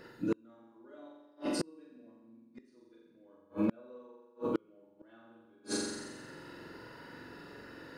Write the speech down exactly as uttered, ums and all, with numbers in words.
The nonpareil gets a little bit more, gets a little bit more mellow, a little bit more rounded.